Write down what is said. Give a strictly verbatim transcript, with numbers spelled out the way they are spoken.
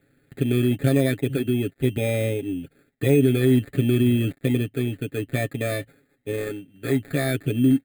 committee, kind of like what they do with football, and Golden Age Committee is some of the things that they talk about, and they try to meet